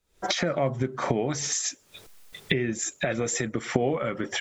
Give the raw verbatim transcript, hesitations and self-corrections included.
The structure of the course is, as I said before, over